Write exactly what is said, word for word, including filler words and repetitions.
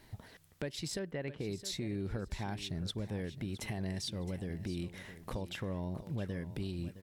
But she's so dedicated to her passions, whether it be tennis or whether it be cultural, whether it be